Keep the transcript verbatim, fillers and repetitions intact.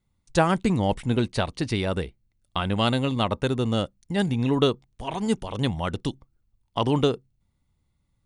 starting ഓപ്ഷനുകൾ ചർച്ച ചെയ്യാതെ അനുമാനങ്ങൾ നടത്തരുതെന്ന് ഞാൻ നിങ്ങളോട് പറഞ്ഞ് പറഞ്ഞ് മടുത്തു, അതോണ്ട്